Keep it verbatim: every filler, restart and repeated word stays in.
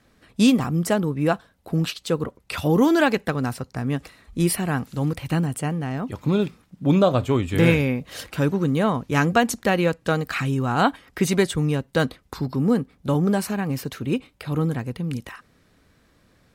이 남자 노비와 공식적으로 결혼을 하겠다고 나섰다면 이 사랑 너무 대단하지 않나요? 야, 그러면 못 나가죠, 이제. 네. 결국은요, 양반집 딸이었던 가희와 그 집의 종이었던 부금은 너무나 사랑해서 둘이 결혼을 하게 됩니다.